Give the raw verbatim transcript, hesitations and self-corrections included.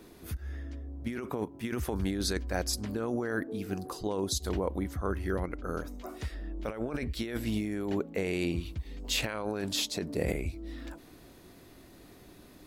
beautiful, beautiful music that's nowhere even close to what we've heard here on earth. But I want to give you a challenge today.